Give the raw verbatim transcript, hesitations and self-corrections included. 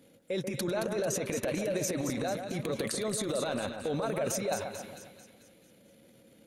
El titular de la Secretaría de Seguridad y Protección Ciudadana, Omar García,